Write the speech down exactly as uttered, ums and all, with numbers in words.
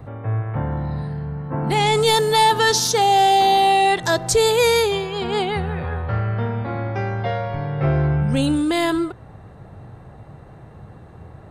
then you never shed a tear. Remember